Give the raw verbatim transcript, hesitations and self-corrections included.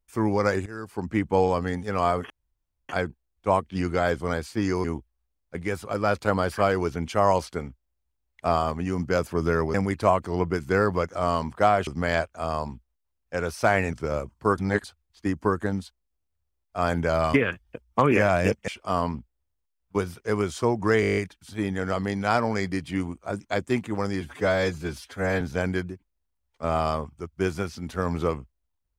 through what I hear from people, I mean, you know, I, I talk to you guys when I see you. I guess last time I saw you was in Charleston. Um, you and Beth were there, and we talked a little bit there. But um, gosh, with Matt um, at a signing, the Perkins, Steve Perkins, and uh, yeah, oh yeah, yeah it, um, was it was so great seeing you. I mean, not only did you, I, I think you're one of these guys that's transcended uh, the business in terms of